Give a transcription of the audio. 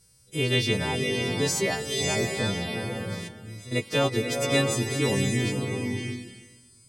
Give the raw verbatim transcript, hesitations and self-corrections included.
et régionales de C H A F M. Les lecteurs de Kitigan T V ont élu